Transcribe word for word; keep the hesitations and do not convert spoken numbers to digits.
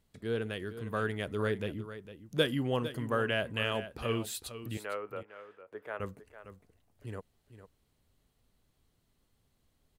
good and that you're converting at the rate that you that you want to convert at now post, you know, the the kind of you know, you know